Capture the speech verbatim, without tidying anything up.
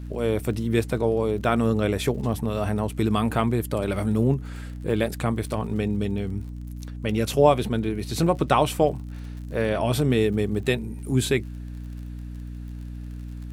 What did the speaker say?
øh, fordi Vestergaard, øh, der er noget en relation og sådan noget, og han har jo spillet mange kampe efter, eller i hvert fald nogen øh, landskampe efterhånden, men, men, øh, men jeg tror, at hvis, man, hvis det sådan var på dagsform, øh, også med, med, med den udsigt,